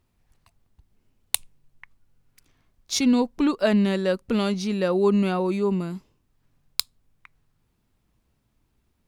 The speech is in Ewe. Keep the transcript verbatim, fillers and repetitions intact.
Tsinokplu ene le kplɔ dzi le wo nɔewo yome.